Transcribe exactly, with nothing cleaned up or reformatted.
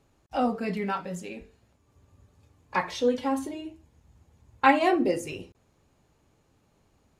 Oh, good, you're not busy. Actually, Cassidy, I am busy.